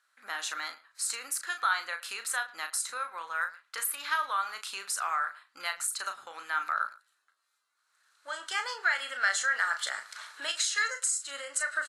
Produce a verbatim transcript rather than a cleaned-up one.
measurement, students could line their cubes up next to a ruler to see how long the cubes are next to the whole number. When getting ready to measure an object, make sure that students are